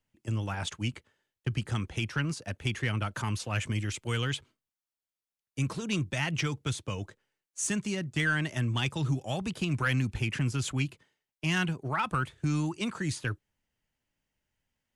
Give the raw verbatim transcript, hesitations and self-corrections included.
in the last week to become patrons at patreon.com slash major spoilers, including Bad Joke Bespoke, Cynthia, Darren, and Michael, who all became brand new patrons this week, and Robert, who increased their